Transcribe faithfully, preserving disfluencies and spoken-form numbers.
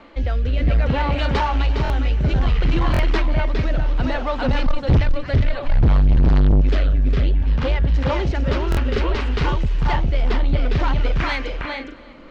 And don't leave a nigga around your ball, might tell him ain't pick up for you last night 'cause I was with him. I met Rose and Benji's and never the middle. You say you can see? Bad bitches only shut the rules of the rules. Stop that, honey, I'm the prophet. Plant it, plant it.